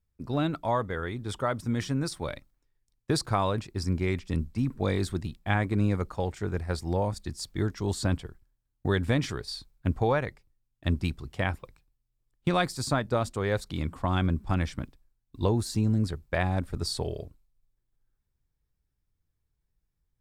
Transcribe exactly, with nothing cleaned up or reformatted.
Glenn Arbery describes the mission this way. This college is engaged in deep ways with the agony of a culture that has lost its spiritual center. We're adventurous and poetic and deeply Catholic. He likes to cite Dostoevsky in Crime and Punishment. Low ceilings are bad for the soul.